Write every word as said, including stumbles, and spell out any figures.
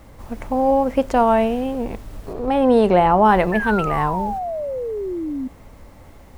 ขอโทษพี่จอยไม่มีอีกแล้วอ่ะเดี๋ยวไม่ทำอีกแล้ว